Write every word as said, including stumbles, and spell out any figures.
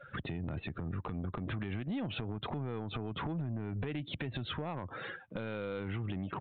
Écoutez, bah, c'est comme, comme, comme tous les jeudis, on se retrouve, on se retrouve une belle équipée ce soir. Euh, j'ouvre les micros.